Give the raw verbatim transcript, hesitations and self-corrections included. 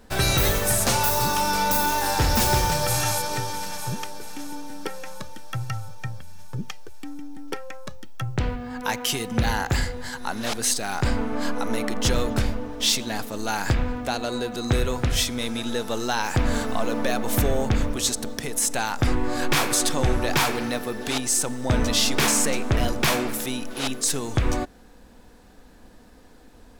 I kid not, I never stop. I make a joke, she laugh a lot. Thought I lived a little, she made me live a lot. All the bad before was just a pit stop. I was told that I would never be someone that she would say L O V E to.